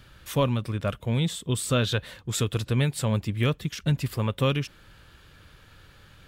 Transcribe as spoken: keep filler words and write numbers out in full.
forma de lidar com isso, ou seja, o seu tratamento são antibióticos, anti-inflamatórios.